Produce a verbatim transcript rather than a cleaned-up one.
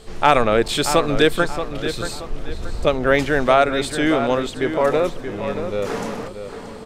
I don't know. It's just something different. Just something different. Something Grainger invited us to and wanted us to be a part of. And, uh,